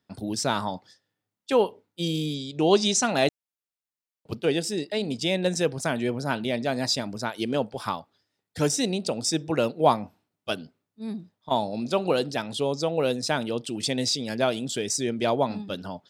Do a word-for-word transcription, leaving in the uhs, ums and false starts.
菩萨齁，就以逻辑上来不对，就是哎，你今天认识的菩萨，你觉得菩萨很厉害，你叫人家信仰菩萨也没有不好，可是你总是不能忘本。嗯，哦，我们中国人讲说，中国人像有祖先的信仰叫饮水思源，不要忘本。哦、嗯，